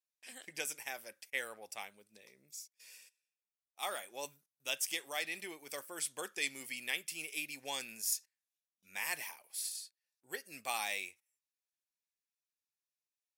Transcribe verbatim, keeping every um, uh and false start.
who doesn't have a terrible time with names. All right, well, let's get right into it with our first birthday movie, nineteen eighty-one's Madhouse, written by